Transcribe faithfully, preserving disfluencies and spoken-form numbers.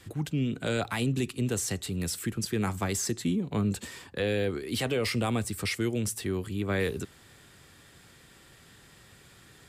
guten äh, Einblick in das Setting. Es führt uns wieder nach Vice City und äh, ich hatte ja schon damals die Verschwörungstheorie, weil